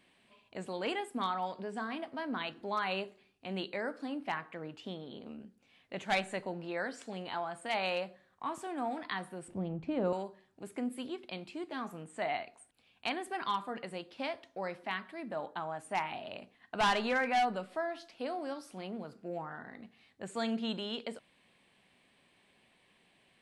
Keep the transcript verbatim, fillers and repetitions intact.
is the latest model designed by Mike Blythe and the Airplane Factory team. The Tricycle Gear Sling L S A, also known as the Sling two, was conceived in two thousand six and has been offered as a kit or a factory-built L S A. About a year ago, the first tailwheel sling was born. The Sling T D is